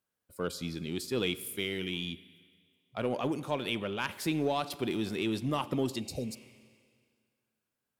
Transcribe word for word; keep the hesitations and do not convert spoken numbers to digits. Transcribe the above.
first season. It was still a fairly, I don't, I wouldn't call it a relaxing watch, but it was, it was not the most intense.